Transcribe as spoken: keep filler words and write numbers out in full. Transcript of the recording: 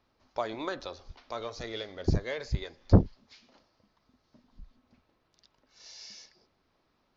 Pues hay un método para conseguir la inversa, que es el siguiente.